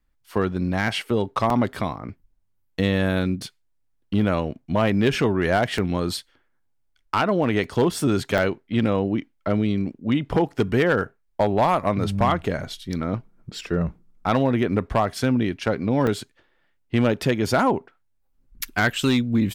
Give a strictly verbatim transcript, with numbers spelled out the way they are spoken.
for the Nashville Comic Con. And, you know, my initial reaction was, I don't want to get close to this guy. You know, we, I mean, we poke the bear a lot on this mm-hmm. podcast, you know. It's true. I don't want to get into proximity of Chuck Norris. He might take us out. Actually, we've